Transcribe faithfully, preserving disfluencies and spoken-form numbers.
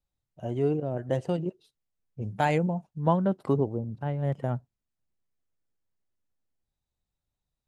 Ở dưới ờ, đa số dưới miền Tây đúng không? Món đó của thuộc về miền Tây hay sao?